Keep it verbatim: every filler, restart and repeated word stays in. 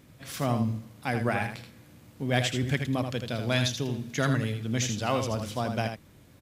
from Iraq. We actually picked them up at uh, Landstuhl, Germany, the missions I was allowed to fly back.